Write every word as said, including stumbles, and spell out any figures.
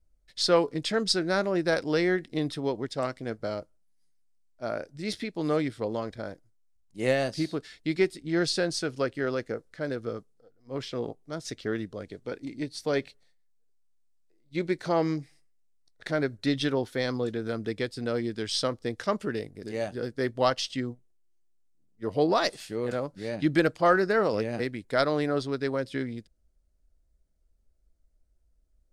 So in terms of not only that, layered into what we're talking about, uh, these people know you for a long time. Yes. People, you get your sense of like, you're like a kind of a emotional, not security blanket, but it's like you become a kind of digital family to them. They get to know you. There's something comforting. Yeah. They've watched you your whole life. Sure. You know, yeah. You've been a part of their, like yeah. maybe God only knows what they went through. You